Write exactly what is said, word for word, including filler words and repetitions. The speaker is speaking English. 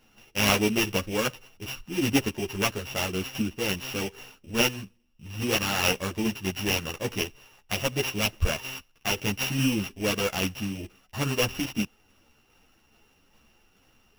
and I will move before, it's really difficult to reconcile those two things. So when you and I are going to the gym and, okay, I have this leg press, I can choose whether I do one hundred fifty